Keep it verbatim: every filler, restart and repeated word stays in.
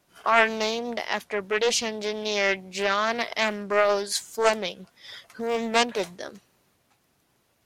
are named after British engineer John Ambrose Fleming, who invented them.